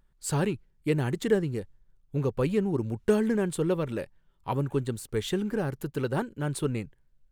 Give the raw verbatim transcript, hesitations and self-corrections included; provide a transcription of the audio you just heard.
Sorry, என்ன அடிச்சிடாதீங்க. உங்க பையன் ஒரு முட்டாள்னு நான் சொல்ல வரல, அவன் கொஞ்சம் ஸ்பெஷல்ங்கற அர்த்தத்துல தான் நான் சொன்னேன்.